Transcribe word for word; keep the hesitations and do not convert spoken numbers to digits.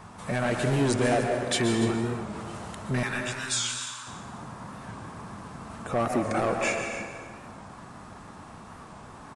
And I can use that to manage this coffee pouch.